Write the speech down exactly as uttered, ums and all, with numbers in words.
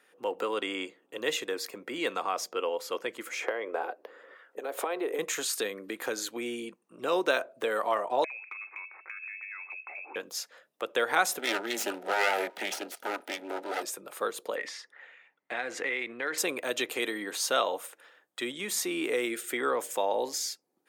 mobility initiatives can be in the hospital. So thank you for sharing that. And I find it interesting because we know that there are all patients, but there has to be a reason why patients aren't being mobilized in the first place. As a nursing educator yourself, do you see a fear of falls